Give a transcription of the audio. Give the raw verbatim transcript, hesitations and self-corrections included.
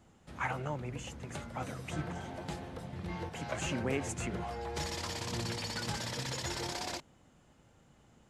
I don't know, maybe she thinks of other people. People she waves to.